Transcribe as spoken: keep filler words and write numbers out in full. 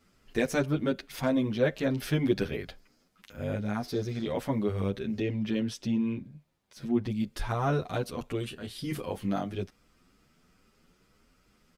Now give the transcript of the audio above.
Derzeit wird mit Finding Jack ja ein Film gedreht. Äh, da hast du ja sicherlich auch von gehört, in dem James Dean sowohl digital als auch durch Archivaufnahmen wieder